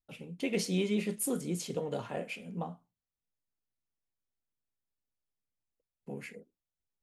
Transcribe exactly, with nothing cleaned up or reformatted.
是这个洗衣机是自己启动的还是吗？不是。